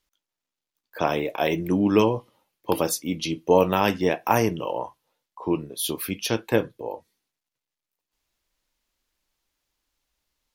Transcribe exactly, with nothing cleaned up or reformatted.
Kaj ajnulo povas iĝi bona je ajno kun sufiĉa tempo.